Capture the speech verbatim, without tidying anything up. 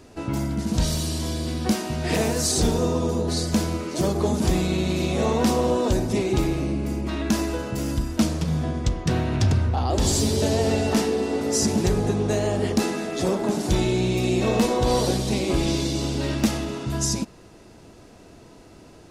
Jesús, yo confío en ti. Aún sin ver, sin entender, yo confío en ti. Sí.